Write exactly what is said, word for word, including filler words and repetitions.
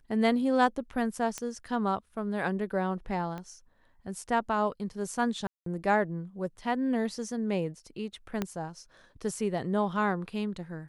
And then he let the princesses come up from their underground palace and step out into the sunshine in the garden with ten nurses and maids to each princess to see that no harm came to her.